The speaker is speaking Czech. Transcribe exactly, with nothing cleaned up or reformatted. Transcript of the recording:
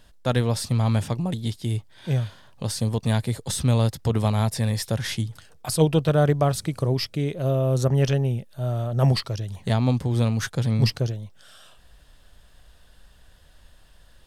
Tady vlastně máme fakt malí děti. Jo. Vlastně od nějakých osmi let po dvanáct je nejstarší. A jsou to teda rybářské kroužky uh, zaměřené uh, na muškaření? Já mám pouze na muškaření. Muškaření.